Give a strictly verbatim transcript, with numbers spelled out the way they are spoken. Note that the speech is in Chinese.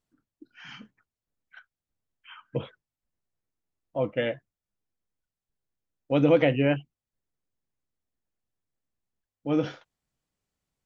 OK，我怎么感觉我怎